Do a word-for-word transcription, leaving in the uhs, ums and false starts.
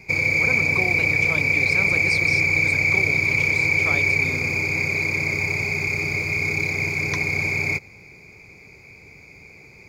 Whatever goal that you're trying to do, sounds like this was it was a goal to just try to